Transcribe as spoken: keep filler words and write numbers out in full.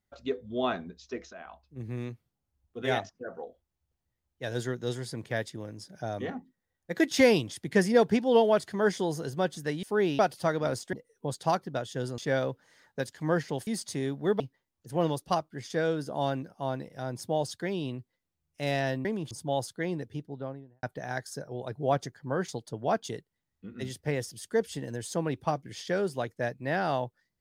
to get one that sticks out. Mm-hmm. But they yeah. had several. Yeah, those were those were some catchy ones. Um, yeah. It could change because, you know, people don't watch commercials as much as they free. We're about to talk about a most talked about shows on the show that's commercial used to. We're it's one of the most popular shows on on on small screen and streaming small screen that people don't even have to access or like watch a commercial to watch it. Mm-mm. They just pay a subscription, and there's so many popular shows like that now.